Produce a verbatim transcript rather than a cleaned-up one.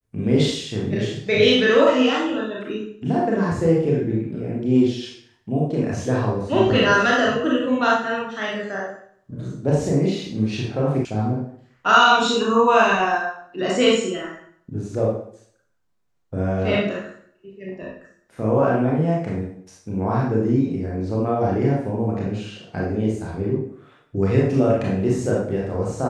مش مش بايه، بروح يعني ولا بايه؟ لا، بالعساكر، بالجيش، ممكن أسلحة بسيطة ممكن بس. عامة، ممكن نكون بعتنا لهم حاجة فعلا. بس مش مش الترافيك، فاهمة؟ اه، مش اللي هو الاساسي يعني. بالظبط. ف... فهمتك. فهمتك. فهو ألمانيا كانت المعاهدة دي يعني نظام قوي عليها، فهم ما كانوش عايزين يستحملوا، وهتلر كان لسه بيتوسع.